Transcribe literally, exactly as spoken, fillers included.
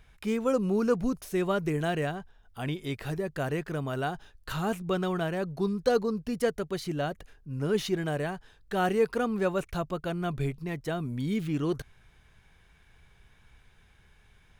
केवळ मूलभूत सेवा देणाऱ्या आणि एखाद्या कार्यक्रमाला खास बनवणाऱ्या गुंतागुंतीच्या तपशिलात न शिरणाऱ्या कार्यक्रम व्यवस्थापकांना भेटण्याच्या मी विरोध